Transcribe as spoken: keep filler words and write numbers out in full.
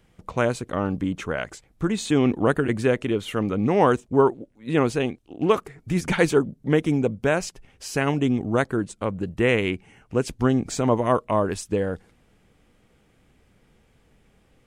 classic R and B tracks. Pretty soon, record executives from the North were, you know, saying, look, these guys are making the best sounding records of the day. Let's bring some of our artists there.